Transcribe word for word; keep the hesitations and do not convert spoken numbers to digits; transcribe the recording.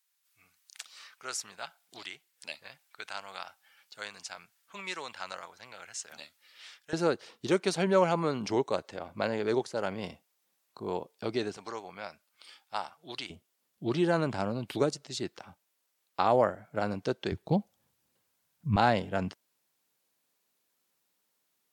음, 그렇습니다. 우리 네. 네, 그 단어가 저희는 참 흥미로운 단어라고 생각을 했어요. 네. 그래서 이렇게 설명을 하면 좋을 것 같아요. 만약에 외국 사람이 그 여기에 대해서 물어보면 아 우리 우리라는 단어는 두 가지 뜻이 있다. our라는 뜻도 있고 my라는